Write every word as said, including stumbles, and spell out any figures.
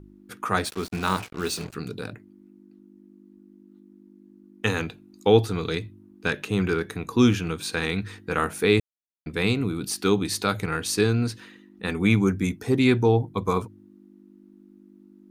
if Christ was not risen from the dead. And ultimately, that came to the conclusion of saying that our faith was in vain, we would still be stuck in our sins, and we would be pitiable above